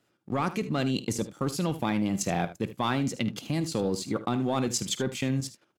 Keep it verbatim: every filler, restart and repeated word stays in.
Rocket Money is a personal finance app that finds and cancels your unwanted subscriptions,